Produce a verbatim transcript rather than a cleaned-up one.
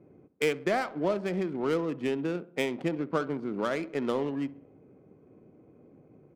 if that wasn't his real agenda and Kendrick Perkins is right and the only reason